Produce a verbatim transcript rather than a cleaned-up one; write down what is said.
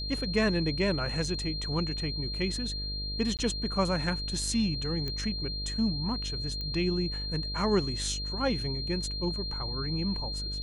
If again and again I hesitate to undertake new cases, it is just because I have to see during the treatment too much of this daily and hourly striving against overpowering impulses.